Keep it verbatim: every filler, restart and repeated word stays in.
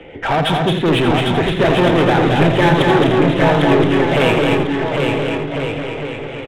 Conscious decision to step into that weak aspect and retell you, hey, hey, hey.